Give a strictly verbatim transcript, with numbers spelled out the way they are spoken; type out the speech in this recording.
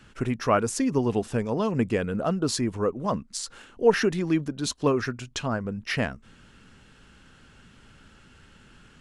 Should he try to see the little thing alone again and undeceive her at once, or should he leave the disclosure to time and chance?